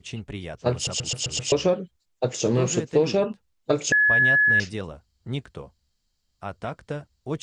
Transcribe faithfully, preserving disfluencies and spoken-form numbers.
Очень приятно. Понятное дело, никто. А так-то очень